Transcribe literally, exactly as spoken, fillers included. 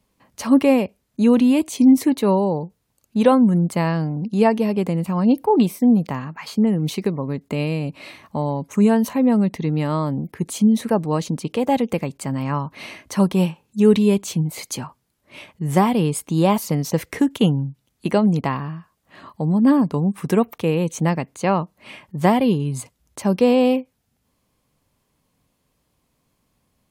저게 요리의 진수죠. 이런 문장 이야기하게 되는 상황이 꼭 있습니다. 맛있는 음식을 먹을 때 어, 부연 설명을 들으면 그 진수가 무엇인지 깨달을 때가 있잖아요. 저게 요리의 진수죠. That is the essence of cooking. 이겁니다. 어머나 너무 부드럽게 지나갔죠? That is, 저게